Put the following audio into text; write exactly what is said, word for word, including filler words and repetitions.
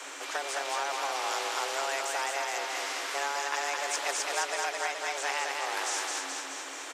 Crimson Waterfall. I'm, I'm really excited. You know, I think it's, it's nothing but great things ahead for us.